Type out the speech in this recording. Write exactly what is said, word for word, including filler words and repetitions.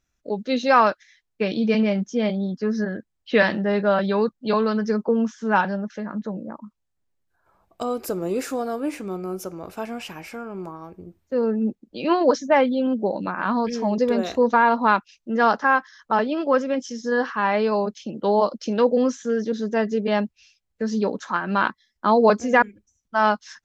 我必须要给一点点建议，就是选这个游游轮的这个公司啊，真的非常重要。呃，怎么一说呢？为什么呢？怎么发生啥事儿了吗？就因为我是在英国嘛，然后从嗯，对，这边出发的话，你知道它呃，英国这边其实还有挺多挺多公司，就是在这边就是有船嘛。然后我这家公嗯司呢，